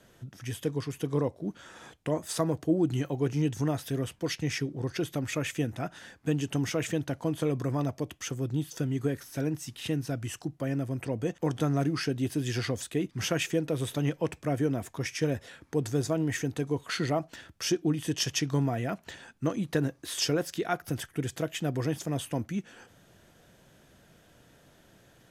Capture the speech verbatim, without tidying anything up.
dwudziestego szóstego roku, to w samo południe o godzinie dwunastej rozpocznie się uroczysta msza święta. Będzie to msza święta koncelebrowana pod przewodnictwem Jego Ekscelencji księdza biskupa Jana Wątroby, ordynariuszy diecezji rzeszowskiej. Msza święta zostanie odprawiona w kościele pod wezwaniem Świętego Krzyża przy ulicy trzeciego maja. No i ten strzelecki akcent, który w trakcie nabożeństwa nastąpi,